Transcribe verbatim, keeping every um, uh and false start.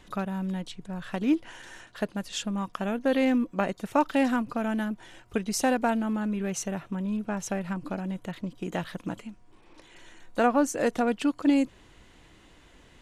کارم نجیبه خلیل خدمت شما قرار داریم. با اتفاق همکارانم پرودوسر برنامه میرویس رحمانی و سایر همکاران تکنیکی در خدمتیم. در آغاز توجه کنید